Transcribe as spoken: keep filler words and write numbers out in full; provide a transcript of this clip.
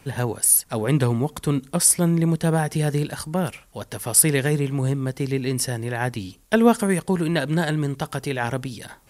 الهوس أو عندهم وقت أصلا لمتابعة هذه الأخبار والتفاصيل غير المهمة للإنسان العادي. الواقع يقول إن أبناء المنطقة العربية